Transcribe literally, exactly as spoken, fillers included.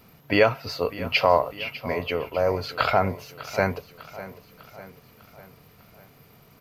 The officer in charge, Major Lewis Hunt, sent